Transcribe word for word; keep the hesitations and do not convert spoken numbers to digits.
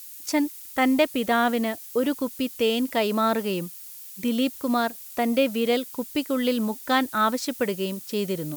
അച്ഛൻ തന്റെ പിതാവിന് ഒരു കുപ്പി തേൻ കൈമാറുകയും ദിലീപ് കുമാർ തന്റെ വിരൽ കുപ്പിക്കുള്ളിൽ മുക്കാൻ ആവശ്യപ്പെടുകയും ചെയ്തിരുന്നു.